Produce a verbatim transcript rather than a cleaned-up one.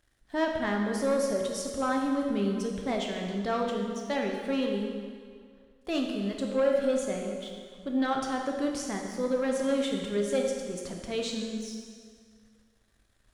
Her plan was also to supply him with means of pleasure and indulgence very freely, thinking that a boy of his age would not have the good sense or the resolution to resist these temptations.